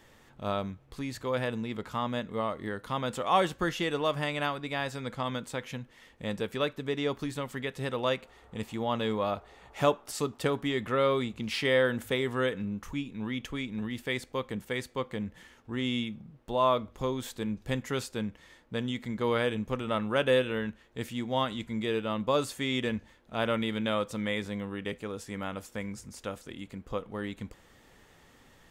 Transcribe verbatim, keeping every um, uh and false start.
Um, please go ahead and leave a comment. Your comments are always appreciated. Love hanging out with you guys in the comment section. And if you like the video, please don't forget to hit a like. And if you want to uh, help Sliptopia grow, you can share and favorite and tweet and retweet and re-Facebook and Facebook and re-blog post and Pinterest. And then you can go ahead and put it on Reddit. Or if you want, you can get it on BuzzFeed. And I don't even know. It's amazing and ridiculous the amount of things and stuff that you can put where you can